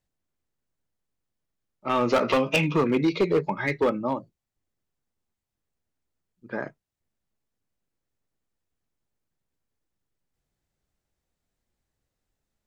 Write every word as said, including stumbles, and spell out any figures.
Ờ, dạ vâng, em vừa mới đi cách đây khoảng hai tuần thôi. Dạ.